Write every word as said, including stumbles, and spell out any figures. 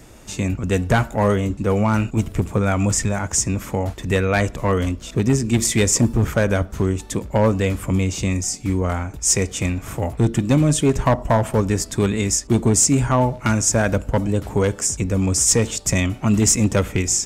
Or the dark orange, the one which people are mostly asking for, to the light orange. So this gives you a simplified approach to all the informations you are searching for. So to demonstrate how powerful this tool is, we could see how Answer the Public works in the most searched term on this interface.